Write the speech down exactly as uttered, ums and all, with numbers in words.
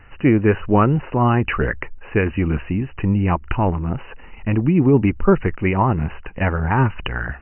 "Do this one sly trick," says Ulysses to Neoptolemus, "and we will be perfectly honest ever after."